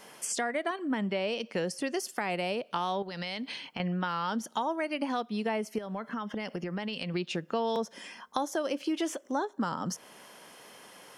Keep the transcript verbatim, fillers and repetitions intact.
Started on Monday. It goes through this Friday. All women and moms, all ready to help you guys feel more confident with your money and reach your goals. Also, if you just love moms.